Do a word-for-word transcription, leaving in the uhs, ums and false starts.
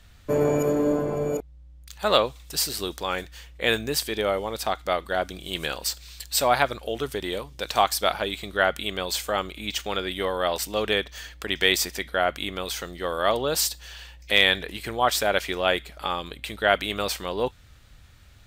Hello, this is Loopline, and in this video I want to talk about grabbing emails. So I have an older video that talks about how you can grab emails from each one of the U R Ls loaded. Pretty basic to grab emails from U R L list, and you can watch that if you like. Um, you can grab emails from a local